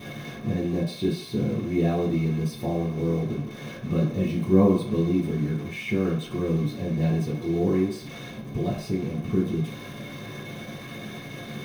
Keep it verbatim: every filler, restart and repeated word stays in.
And that's just uh, reality in this fallen world. And, but as you grow as a believer, your assurance grows, and that is a glorious blessing and privilege.